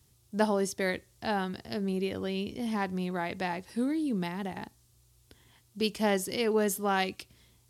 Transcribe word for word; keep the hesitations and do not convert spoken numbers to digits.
the Holy Spirit um, immediately had me write back, who are you mad at? Because it was like,